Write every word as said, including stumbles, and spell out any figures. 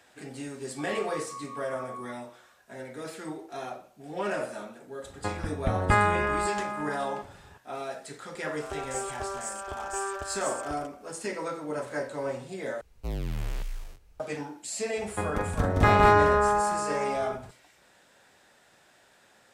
You can do, there's many ways to do bread on the grill. I'm going to go through uh, one of them that works particularly well. It's doing, using the grill uh, to cook everything in a cast iron pot. So um, let's take a look at what I've got going here. I've been sitting for, for ninety minutes. This is a um,